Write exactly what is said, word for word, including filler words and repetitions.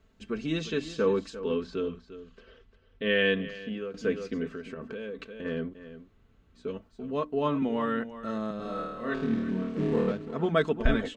but he is just so explosive, and he looks like he's gonna be a first round pick. And so one, one more. Uh, how about Michael Penix